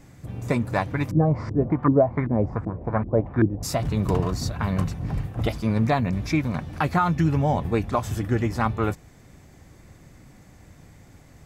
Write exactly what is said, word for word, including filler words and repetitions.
think that, but it's nice that people recognise the fact that I'm quite good at setting goals and getting them done and achieving them. I can't do them all. Weight loss is a good example of